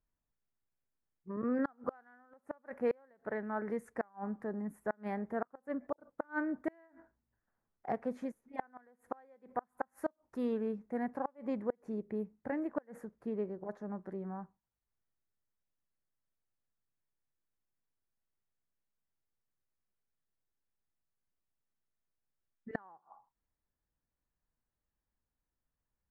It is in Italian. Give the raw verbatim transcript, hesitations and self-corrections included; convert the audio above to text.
Mhmm, no, guarda, non lo so perché io le prendo al discount onestamente. La cosa importante è che ci siano le sfoglie di pasta sottili, te ne trovi di due tipi. Prendi quelle sottili che cuociono prima. No.